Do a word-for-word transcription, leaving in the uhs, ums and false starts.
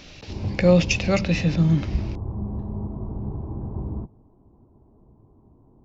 пес четвертый сезон